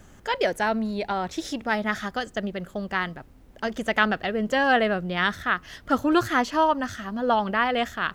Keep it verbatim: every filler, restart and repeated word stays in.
ก็เดี๋ยวจะมีเอ่อที่คิดไว้นะคะก็จะมีเป็นโครงการแบบกิจกรรมแบบแอดเวนเจอร์อะไรแบบนี้ค่ะเผื่อคุณลูกค้าชอบนะคะมาลองได้เลยค่ะ